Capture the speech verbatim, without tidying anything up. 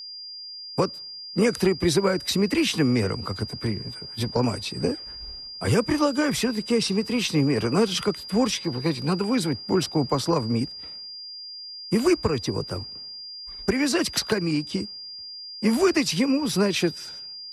Вот некоторые призывают к симметричным мерам, как это принято в дипломатии, да? А я предлагаю все-таки асимметричные меры. Надо же как-то творчески подходить. Надо вызвать польского посла в МИД и выпороть его там, привязать к скамейке и выдать ему, значит,